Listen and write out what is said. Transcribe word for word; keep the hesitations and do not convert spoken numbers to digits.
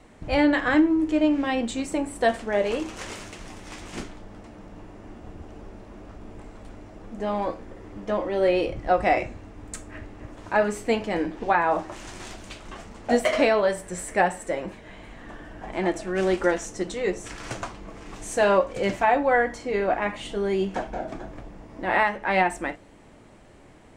And I'm getting my juicing stuff ready. Don't, don't really, okay. I was thinking, wow, this kale is disgusting and it's really gross to juice. So if I were to actually, now I asked my